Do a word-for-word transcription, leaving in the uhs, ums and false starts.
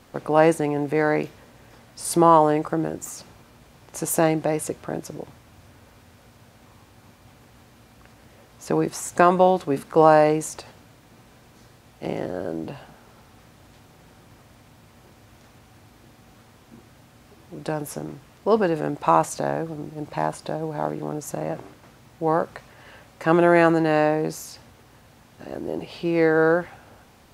or glazing in very small increments. It's the same basic principle. So we've scumbled, we've glazed, and we've done some, a little bit of impasto, impasto, however you want to say it, work. Coming around the nose, and then here,